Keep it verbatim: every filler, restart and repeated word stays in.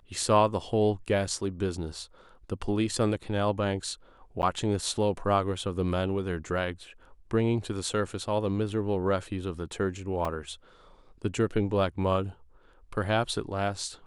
He saw the whole ghastly business, the police on the canal banks, watching the slow progress of the men with their drags, bringing to the surface all the miserable refuse of the turgid waters, the dripping black mud. Perhaps at last,